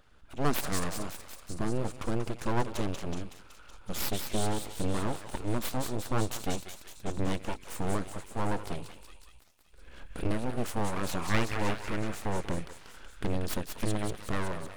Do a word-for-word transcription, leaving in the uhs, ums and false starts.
At last, however, a band of twenty coloured gentlemen was secured in route of muscle and quantity would make up for it for quality. But never before has a high grade twenty-four bed been in such immense power.